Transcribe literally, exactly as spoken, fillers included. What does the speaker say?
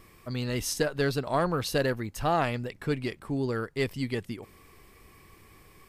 I mean, they set, there's an armor set every time that could get cooler if you get the